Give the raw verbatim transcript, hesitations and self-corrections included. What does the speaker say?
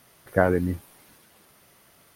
academy